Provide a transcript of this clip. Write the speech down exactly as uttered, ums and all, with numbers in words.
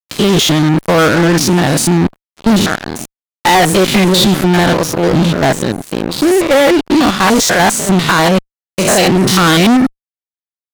Asian or emergency medicine insurance as they transition from medical school into residency, which is very, you know, high stress and high excitement time.